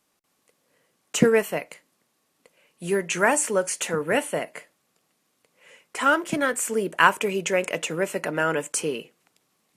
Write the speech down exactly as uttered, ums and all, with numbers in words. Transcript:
Terrific. Your dress looks terrific. Tom cannot sleep after he drank a terrific amount of tea.